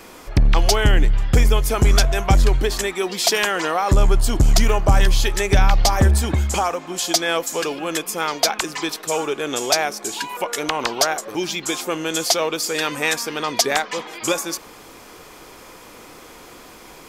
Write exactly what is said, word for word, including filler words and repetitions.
I'm wearing it. Please don't tell me nothing about your bitch, nigga. We sharing her. I love her too. You don't buy her shit, nigga. I buy her too. Powder blue Chanel for the wintertime. Got this bitch colder than Alaska. She fucking on a rapper. Bougie bitch from Minnesota say I'm handsome and I'm dapper. Blessings.